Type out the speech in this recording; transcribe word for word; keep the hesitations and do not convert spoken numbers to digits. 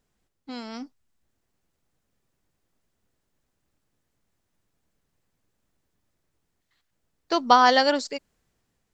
हम्म। तो बाल अगर उसके